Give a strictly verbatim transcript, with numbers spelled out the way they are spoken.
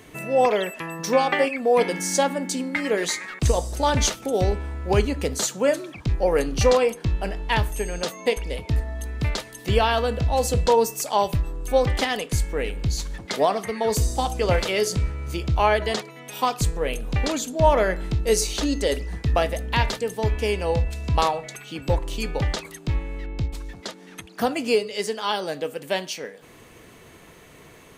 water, dropping more than seventy meters to a plunge pool where you can swim or enjoy an afternoon of picnic. The island also boasts of volcanic springs. One of the most popular is the Ardent Hot Spring, whose water is heated by the active volcano Mount Hibok-Hibok. Camiguin is an island of adventure.